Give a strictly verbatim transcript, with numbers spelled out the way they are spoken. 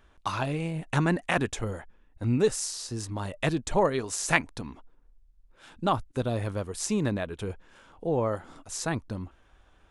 I am an editor, and this is my editorial sanctum. Not that I have ever seen an editor, or a sanctum.